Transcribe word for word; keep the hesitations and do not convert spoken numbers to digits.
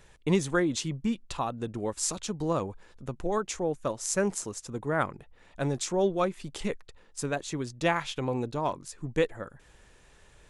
In his rage, he beat Todd the dwarf such a blow that the poor troll fell senseless to the ground, and the troll wife he kicked so that she was dashed among the dogs, who bit her.